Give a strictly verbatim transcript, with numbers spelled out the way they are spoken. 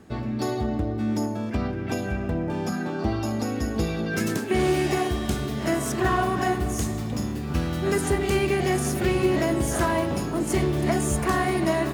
Müssen Wege des Friedens sein und sind es keine